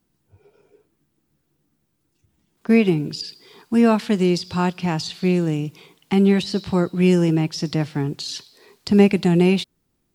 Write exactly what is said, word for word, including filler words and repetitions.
Greetings. We offer these podcasts freely, and your support really makes a difference. To make a donation,